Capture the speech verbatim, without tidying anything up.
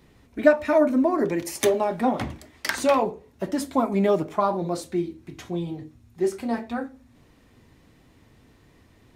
We got power to the motor, but it's still not going. So at this point, we know the problem must be between this connector